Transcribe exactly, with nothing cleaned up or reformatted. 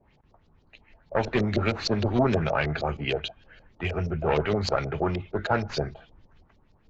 Auf dem Griff sind Runen eingraviert, deren Bedeutung Sandro nicht bekannt sind.